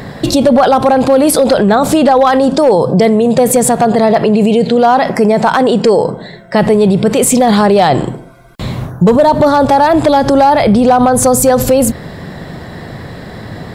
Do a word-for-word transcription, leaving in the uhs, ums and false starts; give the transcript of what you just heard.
Kita buat laporan polis untuk nafi dakwaan itu dan minta siasatan terhadap individu tular kenyataan itu, katanya di Petik Sinar Harian. Beberapa hantaran telah tular di laman sosial Facebook